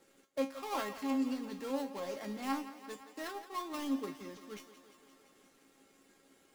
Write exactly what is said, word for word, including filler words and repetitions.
A card hanging in the doorway announced that several languages were